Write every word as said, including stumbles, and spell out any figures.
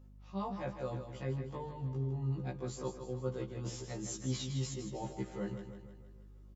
How have the plankton boom episode over the years and species involved different?